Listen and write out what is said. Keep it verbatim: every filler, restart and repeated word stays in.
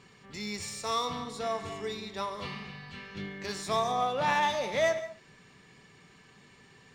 these songs of freedom, 'cause all I have